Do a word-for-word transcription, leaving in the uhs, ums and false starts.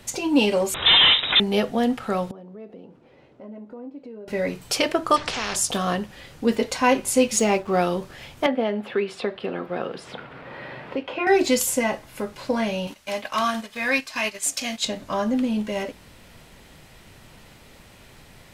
sixteen needles, knit one, purl one ribbing. And I'm going to do a very typical cast on with a tight zigzag row and then three circular rows. The carriage is set for plain and on the very tightest tension on the main bed.